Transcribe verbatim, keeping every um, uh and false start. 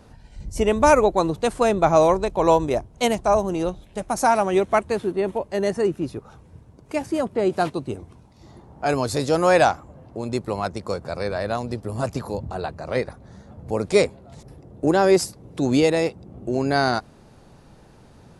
Sin embargo, cuando usted fue embajador de Colombia en Estados Unidos, usted pasaba la mayor parte de su tiempo en ese edificio. ¿Qué hacía usted ahí tanto tiempo? A ver, Moisés, yo no era un diplomático de carrera, era un diplomático a la carrera. ¿Por qué? Una vez tuviera una